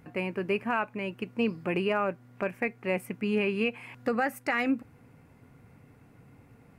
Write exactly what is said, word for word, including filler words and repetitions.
हैं। तो देखा आपने कितनी बढ़िया और परफेक्ट रेसिपी है ये। तो बस टाइम